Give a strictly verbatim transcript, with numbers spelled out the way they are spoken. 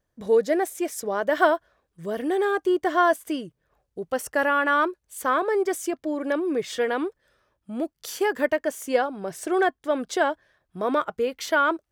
भोजनस्य स्वादः वर्णनातीतः अस्ति, उपस्कराणां सामञ्जस्यपूर्णं मिश्रणं, मुख्यघटकस्य मसृणत्वं च मम अपेक्षाम्